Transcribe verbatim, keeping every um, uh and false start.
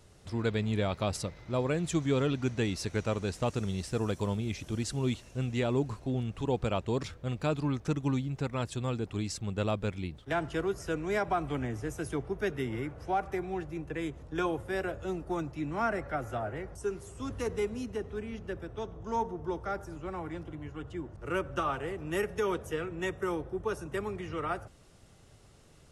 pentru revenirea acasă. Laurențiu Viorel Gâddei, secretar de stat în Ministerul Economiei și Turismului, în dialog cu un turoperator în cadrul Târgului Internațional de Turism de la Berlin. Le-am cerut să nu-i abandoneze, să se ocupe de ei. Foarte mulți dintre ei le oferă în continuare cazare. Sunt sute de mii de turiști de pe tot globul blocați în zona Orientului Mijlociu. Răbdare, nervi de oțel, ne preocupă, suntem îngrijorați.